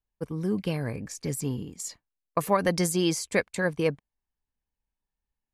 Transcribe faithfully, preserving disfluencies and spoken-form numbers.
with Lou Gehrig's disease, before the disease stripped her of the ability